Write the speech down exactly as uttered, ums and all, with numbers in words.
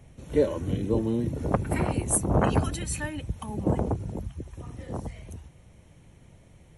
Get on, move on, will you? Guys, you got to do it slowly. Oh my